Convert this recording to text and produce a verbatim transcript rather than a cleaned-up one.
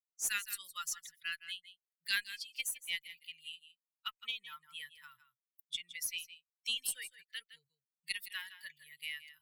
سات سو باسٹھ افراد نے گاندھی جی کے ستیہ گرہ کے لیے اپنے نام دیا تھا، جن میں سے تین سو اکہتر کو گرفتار کر لیا گیا تھا۔